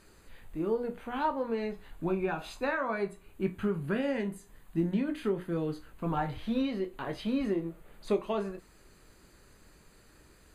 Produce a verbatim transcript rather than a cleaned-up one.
The only problem is when you have steroids, it prevents the neutrophils from adhesing, adhesing so it causes